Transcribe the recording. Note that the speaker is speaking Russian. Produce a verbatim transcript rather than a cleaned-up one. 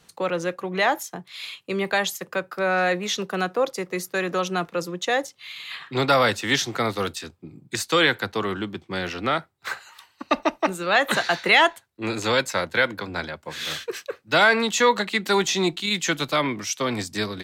скоро закругляться. И мне кажется, как вишенка на торте, эта история должна прозвучать. Ну, давайте, вишенка на торте. История, которую любит моя жена. Называется «Отряд». Называется «Отряд говноляпов», да. Да, ничего, какие-то ученики, что-то там, что они сделали.